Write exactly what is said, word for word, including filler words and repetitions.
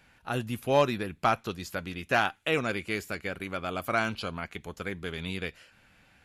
al di fuori del patto di stabilità. È una richiesta che arriva dalla Francia, ma che potrebbe venire